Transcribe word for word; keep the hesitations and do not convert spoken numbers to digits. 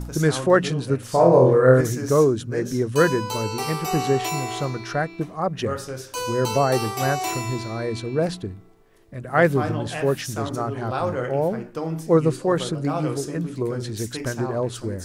The misfortunes that follow wherever he goes may be averted by the interposition of some attractive object, whereby the glance from his eye is arrested, and either the misfortune does not happen at all, or the force of the evil influence is expended elsewhere.